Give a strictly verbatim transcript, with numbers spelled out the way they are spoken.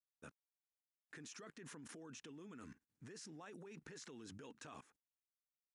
Constructed from forged aluminum, this lightweight pistol is built tough.